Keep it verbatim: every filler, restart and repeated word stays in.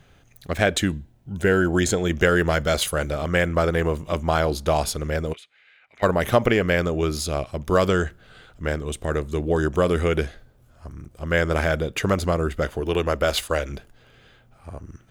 I've had to very recently bury my best friend, a man by the name of, of Miles Dawson, a man that was a part of my company, a man that was uh, a brother, a man that was part of the Warrior Brotherhood, um, a man that I had a tremendous amount of respect for, literally my best friend. Um,